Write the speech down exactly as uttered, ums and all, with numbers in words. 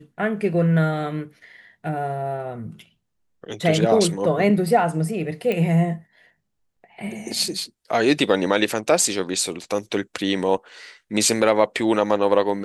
anche con ehm, ehm, cioè Entusiasmo. molto entusiasmo, sì, perché eh, eh, Sì, sì. Ah, io tipo Animali Fantastici ho visto soltanto il primo, mi sembrava più una manovra